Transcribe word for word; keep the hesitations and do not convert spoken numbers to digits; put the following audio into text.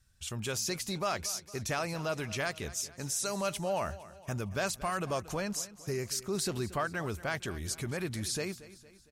From just sixty bucks, Italian leather jackets, and so much more. And the best part about Quince, they exclusively partner with factories committed to safe